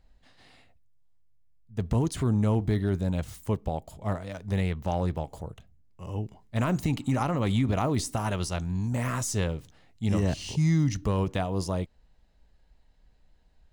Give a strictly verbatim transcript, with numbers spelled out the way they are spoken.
The boats were no bigger than a football or than a volleyball court. Oh. And I'm thinking, you know, I don't know about you, but I always thought it was a massive, you know, yeah. huge boat that was like